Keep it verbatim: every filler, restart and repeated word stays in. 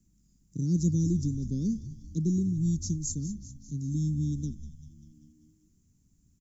Rajabali Jumaboy, Adeline Wee Ching Swan, and Lee Wee Nam.